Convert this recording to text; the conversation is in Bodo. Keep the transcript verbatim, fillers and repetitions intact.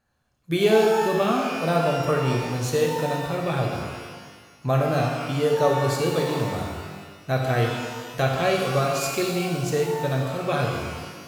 बेयो गोबां रागमफोरनि मोनसे गोनांथार बाहागो, मानोना बेयो गाव गोसो बायदि नङा, नाथाय दाथाय एबा स्केलनि मोनसे गोनांथार बाहागो।